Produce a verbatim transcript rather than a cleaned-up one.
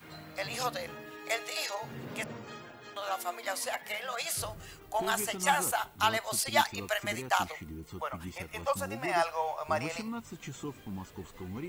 el hijo de él. Él dijo que de la familia, o sea que él lo hizo con acechanza, alevosía y premeditado. Bueno, entonces dime algo, Marieli.